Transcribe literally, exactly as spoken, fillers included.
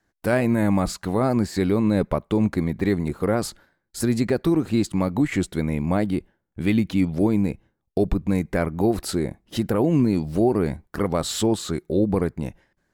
Тайная Москва, населенная потомками древних рас, среди которых есть могущественные маги, великие воины, опытные торговцы, хитроумные воры, кровососы, оборотни,